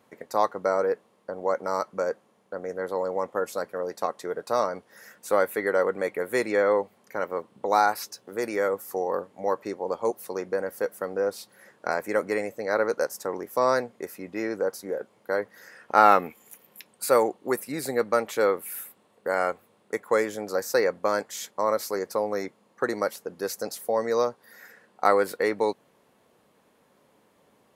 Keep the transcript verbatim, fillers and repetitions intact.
we can talk about it and whatnot, but I mean, there's only one person I can really talk to at a time, so I figured I would make a video, kind of a blast video for more people to hopefully benefit from this. Uh, if you don't get anything out of it, that's totally fine. If you do, that's good, okay? Um, so with using a bunch of uh, equations, I say a bunch, honestly, it's only pretty much the distance formula. I was able